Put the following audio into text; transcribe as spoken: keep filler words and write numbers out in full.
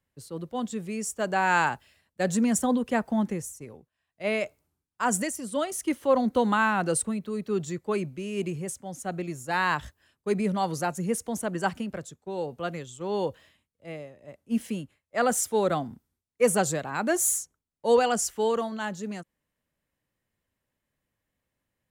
Pessoa, do ponto de vista da, da dimensão do que aconteceu. É, as decisões que foram tomadas com o intuito de coibir e responsabilizar, coibir novos atos e responsabilizar quem praticou, planejou, é, é, enfim, elas foram exageradas ou elas foram na dimensão